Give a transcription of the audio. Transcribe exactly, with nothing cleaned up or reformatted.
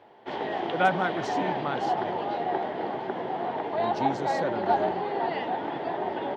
that I might receive my sight. And Jesus said unto him,